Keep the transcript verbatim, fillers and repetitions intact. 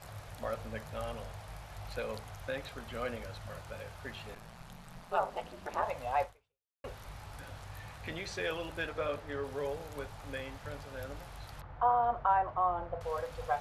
Martha McDonald. So thanks for joining us, Martha. I appreciate it. Well, thank you for having me. I appreciate it. Can you say a little bit about your role with Maine Friends of Animals? Um, I'm on the board of directors